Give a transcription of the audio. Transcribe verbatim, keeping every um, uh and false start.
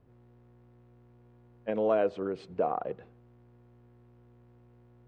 and Lazarus died.